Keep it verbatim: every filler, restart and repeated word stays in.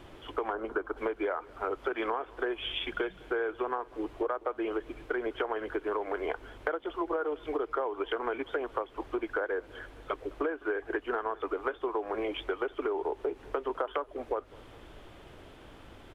sută mai mic decât media țării noastre și că este zona cu, cu rata de investiții străine cea mai mică din România. Iar acest lucru are o singură cauză, și anume lipsa infrastructurii care să cupleze regiunea noastră de vestul României și de vestul Europei, pentru că așa cum poate